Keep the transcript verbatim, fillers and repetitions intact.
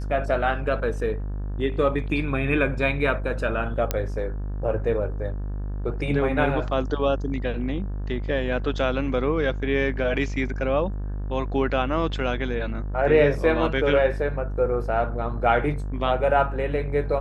इसका चालान का पैसे, ये तो अभी तीन महीने लग जाएंगे आपका चालान का पैसे भरते भरते, तो तीन देखो महीना। मेरे को फालतू बात नहीं करनी, ठीक है? या तो चालान भरो या फिर ये गाड़ी सीज करवाओ और कोर्ट आना और छुड़ा के ले जाना, अरे ठीक है? ऐसे और वहां मत पे करो, फिर ऐसे मत करो साहब, हम गाड़ी बा, अगर आप ले लेंगे तो